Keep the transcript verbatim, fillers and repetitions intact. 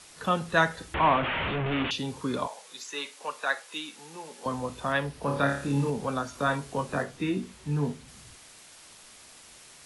contact us in Haitian Creole. You say contactez-nous one more time. Contactez-nous one last time. Contactez-nous.